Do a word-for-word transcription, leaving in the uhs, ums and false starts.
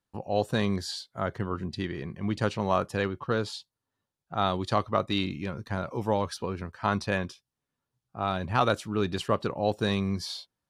all things uh, Convergent T V. And, and we touched on a lot today with Chris. Uh, we talk about the, you know, the kind of overall explosion of content uh, and how that's really disrupted all things